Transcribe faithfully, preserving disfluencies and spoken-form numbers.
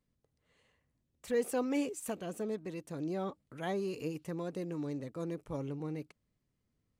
ترزا می صدراعظم بریتانیا رأی اعتماد نمایندگان پارلمان